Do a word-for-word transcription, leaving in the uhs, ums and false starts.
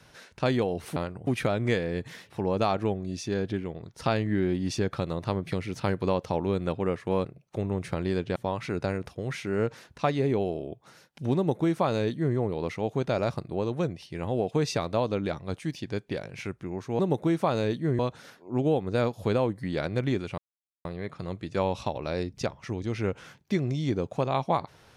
它有赋权给普罗大众一些这种参与一些可能他们平时参与不到讨论的或者说公众权利的这样方式，但是同时它也有不那么规范的运用，有的时候会带来很多的问题。然后我会想到的两个具体的点是，比如说那么规范的运用，如果我们再回到语言的例子上，因为可能比较好来讲述，就是定义的扩大化。